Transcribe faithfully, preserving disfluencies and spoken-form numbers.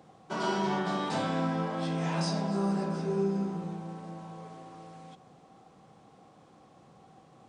She hasn't got a clue.